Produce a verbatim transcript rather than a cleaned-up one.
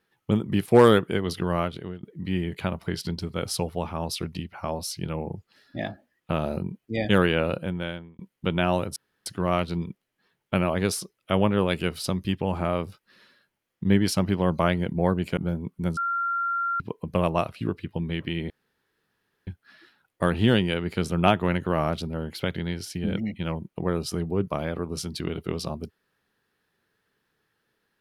When before it was garage, it would be kind of placed into the soulful house or deep house, you know, yeah, uh, yeah. area, and then but now it's, it's garage, and I don't know. I guess I wonder, like, if some people have, maybe some people are buying it more because then, then but a lot fewer people maybe are hearing it because they're not going to garage and they're expecting to see it, mm-hmm. you know, whereas they would buy it or listen to it if it was on the